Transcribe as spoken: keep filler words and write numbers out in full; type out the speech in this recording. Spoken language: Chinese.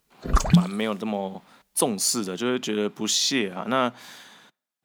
蛮没有这么重视的，就会觉得不屑啊。那